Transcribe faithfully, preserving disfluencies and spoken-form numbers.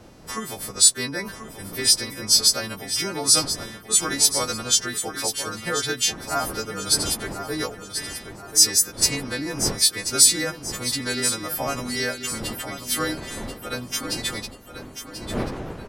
Approval for the Spending, Investing in Sustainable Journalism was released by the Ministry for Culture and Heritage after the Minister's big reveal. It says that ten million dollars will be spent this year, twenty million dollars in the final year, twenty twenty-three, but in twenty twenty.